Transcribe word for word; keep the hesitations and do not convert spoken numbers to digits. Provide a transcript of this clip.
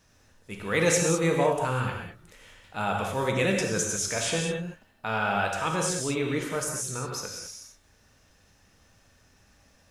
The greatest movie of all time. Uh, before we get into this discussion, uh, Thomas, will you read for us the synopsis?